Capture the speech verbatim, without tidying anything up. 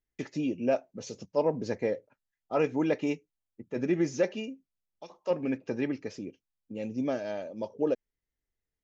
مش كتير لا، بس تتدرب بذكاء. عارف بيقول لك ايه؟ التدريب الذكي اكتر من التدريب الكثير. يعني دي م- مقولة